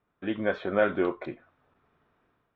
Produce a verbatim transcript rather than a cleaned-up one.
Ligue nationale de hockey.